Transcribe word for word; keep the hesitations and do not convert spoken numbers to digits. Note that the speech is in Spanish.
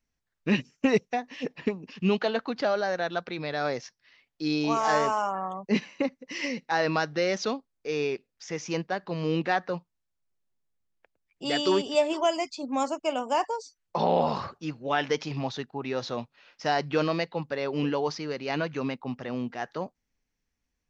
Nunca lo he escuchado ladrar la primera vez. Y ade- Wow. además de eso, eh, se sienta como un gato. Ya ¿Y, tuviste. y es igual de chismoso que los gatos? Oh, igual de chismoso y curioso. O sea, yo no me compré un lobo siberiano, yo me compré un gato